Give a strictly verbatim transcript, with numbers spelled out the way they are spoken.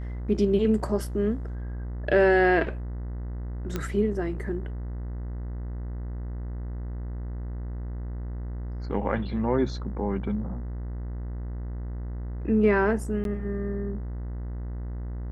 wie die Nebenkosten äh, so viel sein können. Ist auch eigentlich ein neues Gebäude, ne? Ja, ist ein